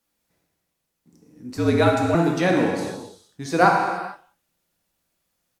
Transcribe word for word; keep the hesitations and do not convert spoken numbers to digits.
Until they got to one of the generals, who said, I,